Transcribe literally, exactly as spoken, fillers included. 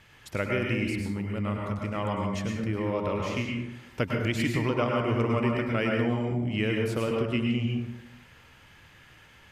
tragédií, vzpomeňme na kardinála Vincentiho a další, tak když si tohle dáme dohromady, tak najednou je celé to dění